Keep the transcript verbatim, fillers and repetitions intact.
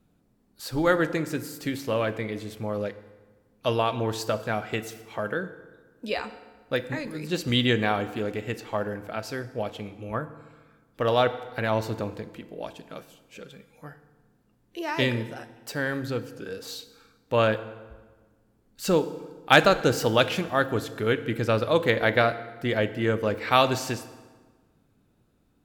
So whoever thinks it's too slow, I think it's just more like a lot more stuff now hits harder. Yeah. Like I agree. Just media now, I feel like it hits harder and faster, watching more. But a lot of, and I also don't think people watch enough shows anymore. Yeah, I agree with that. In terms of this. But, so I thought the selection arc was good because I was like, okay, I got the idea of like how the system,